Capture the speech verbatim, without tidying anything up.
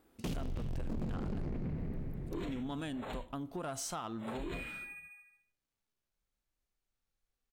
tanto terminale. Quindi un momento ancora a salvo